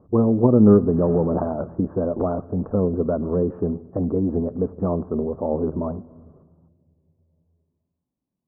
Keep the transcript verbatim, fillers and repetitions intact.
"Well, what a nerve the young woman has," he said at last in tones of admiration, and gazing at Miss Johnson with all his might.